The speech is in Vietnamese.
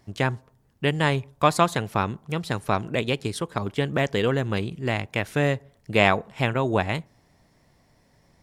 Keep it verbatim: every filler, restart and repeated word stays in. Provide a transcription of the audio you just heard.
phần trăm. Đến nay, có sáu sản phẩm, nhóm sản phẩm đạt giá trị xuất khẩu trên ba tỷ đô la Mỹ là cà phê, gạo, hàng rau quả.